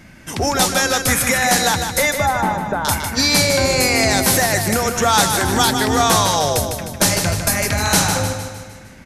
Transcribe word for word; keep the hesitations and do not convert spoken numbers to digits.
Una bella pischella e basta. Yeah, sex, no drugs and rock and roll.